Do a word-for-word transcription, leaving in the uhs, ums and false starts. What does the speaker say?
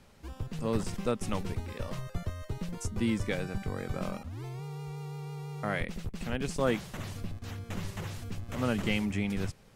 Those, that's no big deal. It's these guys I have to worry about. Alright, can I just like... I'm gonna Game Genie this